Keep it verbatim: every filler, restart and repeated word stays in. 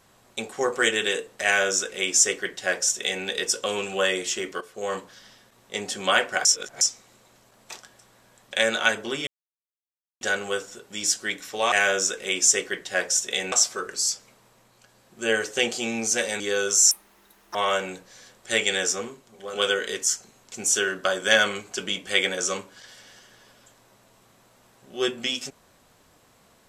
incorporated it as a sacred text in its own way, shape, or form into my practice. And I believe done with these Greek philosophers as a sacred text in philosophers. Their thinkings and ideas on paganism, whether it's considered by them to be paganism, would be